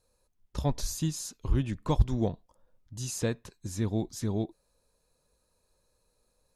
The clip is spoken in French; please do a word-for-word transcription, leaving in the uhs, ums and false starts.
trente-six rue du Cordouan, dix-sept, zéro zéro